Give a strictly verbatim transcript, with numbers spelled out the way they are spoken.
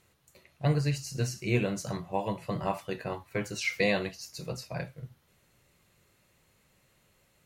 Angesichts des Elends am Horn von Afrika fällt es schwer, nicht zu verzweifeln.